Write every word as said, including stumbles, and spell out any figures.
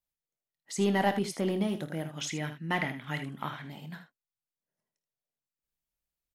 Siinä räpisteli neitoperhosia mädän hajun ahneina.